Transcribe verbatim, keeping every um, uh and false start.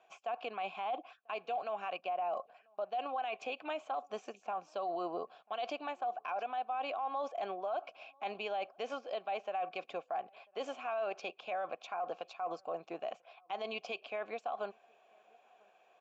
stuck in my head. I don't know how to get out. But then when I take myself, this sounds so woo-woo, when I take myself out of my body almost and look and be like, this is advice that I would give to a friend. This is how I would take care of a child if a child was going through this. And then you take care of yourself and